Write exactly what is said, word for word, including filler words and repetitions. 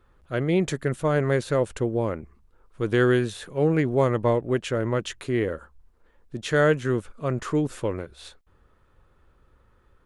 I mean to confine myself to one, for there is only one about which I much care, the charge of untruthfulness.